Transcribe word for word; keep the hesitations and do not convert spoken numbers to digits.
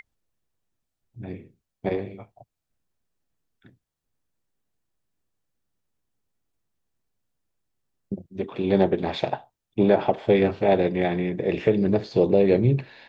ايوه ايوه. دي كلنا بنعشقها. لا حرفيا فعلا يعني الفيلم نفسه والله جميل.